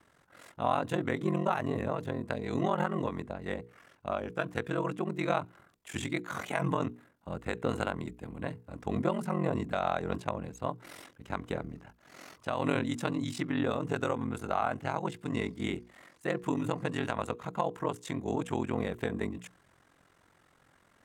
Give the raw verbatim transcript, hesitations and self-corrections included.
아, 저희 매기는 거 아니에요. 저희 다 응원하는 겁니다. 예. 아, 일단 대표적으로 쫑디가 주식에 크게 한번 어, 됐던 사람이기 때문에 동병상련이다 이런 차원에서 이렇게 함께합니다. 자, 오늘 이천이십일 년 되돌아보면서 나한테 하고 싶은 얘기 셀프 음성 편지를 담아서 카카오 플러스 친구 조우종의 에프엠 댕진